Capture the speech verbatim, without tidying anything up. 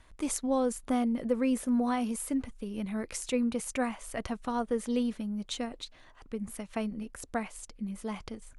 This was, then, the reason why his sympathy in her extreme distress at her father's leaving the church had been so faintly expressed in his letters.